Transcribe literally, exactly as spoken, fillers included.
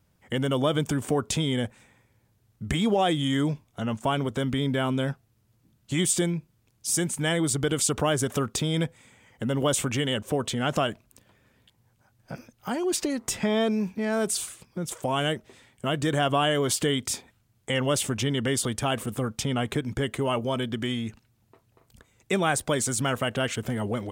And then eleven through fourteen, B Y U, and I'm fine with them being down there. Houston, Cincinnati was a bit of a surprise at thirteen, and then West Virginia at fourteen. I thought Iowa State at ten, yeah, that's that's fine. I, you know, I did have Iowa State and West Virginia basically tied for thirteen. I couldn't pick who I wanted to be in last place. As a matter of fact, I actually think I went with